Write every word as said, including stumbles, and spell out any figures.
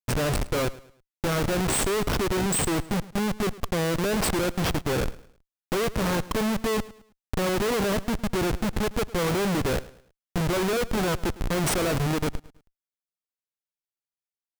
دست داد. گردن صبح شده این صوتی که کامل صورتش گرفت. آیا تحکم میده دایره رفتی که گرفتی طبق قانون بوده. انگار یادتون رفته پنج سال از